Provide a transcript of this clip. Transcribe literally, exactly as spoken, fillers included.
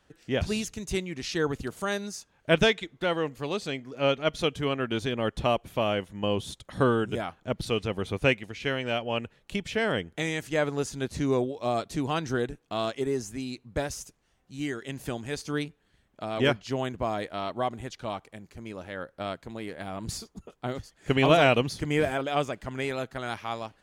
Yes. Please continue to share with your friends. And thank you to everyone for listening. Uh, episode two hundred is in our top five most heard yeah. episodes ever. So thank you for sharing that one. Keep sharing. And if you haven't listened to two, uh, two hundred, uh, it is the best year in film history. Uh, yeah. We're joined by uh, Robin Hitchcock and Camila Har- uh, Camila Adams. I was, Camila I was Adams. Like, Camila Adams. I was like, Camila, Camila Hala.